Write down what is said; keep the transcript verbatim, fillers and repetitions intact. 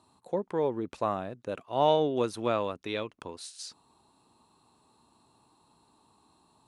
Corporal replied that all was well at the outposts.